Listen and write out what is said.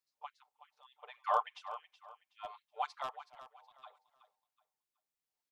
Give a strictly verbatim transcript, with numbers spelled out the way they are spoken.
Put in garbage, garbage, garbage. Um, what's garbage? What's garbage?